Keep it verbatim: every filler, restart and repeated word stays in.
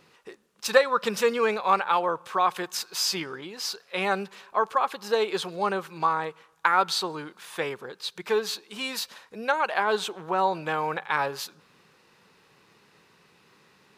Today we're continuing on our Prophets series, and our prophet today is one of my absolute favorites because he's not as well known as